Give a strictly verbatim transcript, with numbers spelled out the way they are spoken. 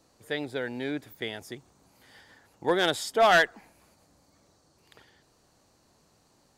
things that are new to Fancy. We're going to start